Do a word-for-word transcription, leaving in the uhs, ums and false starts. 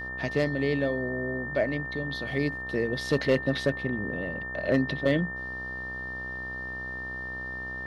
هتعمل ايه لو بقى نمت يوم صحيت بصيت لقيت نفسك ال... انت فاهم؟